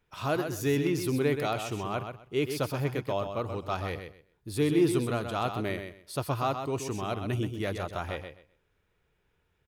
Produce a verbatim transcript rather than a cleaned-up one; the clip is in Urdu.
ہر ذیلی زمرے کا شمار ایک صفحے کے طور پر ہوتا ہے، ذیلی زمرہ جات میں صفحات کو شمار نہیں کیا جاتا ہے۔